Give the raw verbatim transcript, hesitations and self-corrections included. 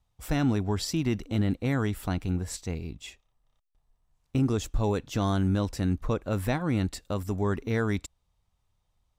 family were seated in an eyrie flanking the stage. English poet John Milton put a variant of the word eyrie